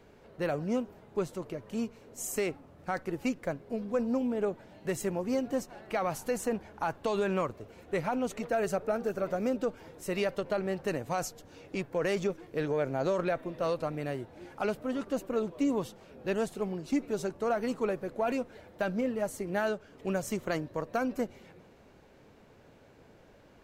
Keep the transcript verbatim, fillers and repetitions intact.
de la Unión, puesto que aquí se sacrifican un buen número de semovientes que abastecen a todo el norte. Dejarnos quitar esa planta de tratamiento sería totalmente nefasto y por ello el gobernador le ha apuntado también allí. A los proyectos productivos de nuestro municipio, sector agrícola y pecuario, también le ha asignado una cifra importante